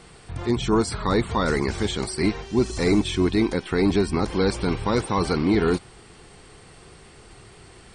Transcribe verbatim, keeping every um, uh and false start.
ensures high firing efficiency with aimed shooting at ranges not less than five thousand meters